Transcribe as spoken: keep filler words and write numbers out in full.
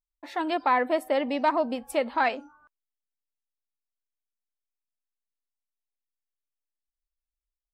তার সঙ্গে পারভেজের বিবাহ বিচ্ছেদ হয়।